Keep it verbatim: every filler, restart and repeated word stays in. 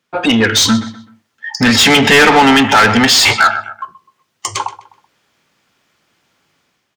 Pierce, nel cimitero monumentale di Messina.